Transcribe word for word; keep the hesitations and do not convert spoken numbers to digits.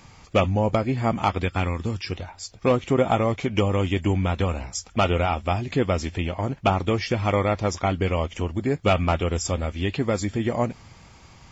و مابقی هم عقد قرارداد شده است. راکتور اراک دارای دو مدار است. مدار اول که وظیفه آن برداشت حرارت از قلب راکتور بوده و مدار ثانویه که وظیفه آن